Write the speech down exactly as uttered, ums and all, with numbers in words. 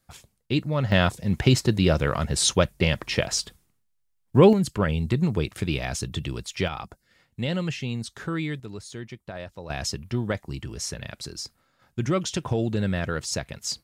ate one half, and pasted the other on his sweat-damp chest. Roland's brain didn't wait for the acid to do its job. Nanomachines couriered the lysergic diethyl acid directly to his synapses. The drugs took hold in a matter of seconds.